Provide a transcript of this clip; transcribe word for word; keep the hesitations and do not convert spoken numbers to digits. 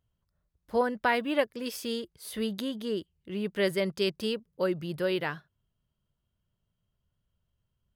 Phone ꯄꯥꯏꯕꯤꯔꯛꯂꯤꯁꯤ ꯁ꯭ꯋꯤꯒꯤꯒꯤ ꯔꯤꯄ꯭ꯔꯖꯦꯟꯇꯦꯇꯤꯕ ꯑꯣꯏꯕꯤꯗꯣꯏꯔꯥ?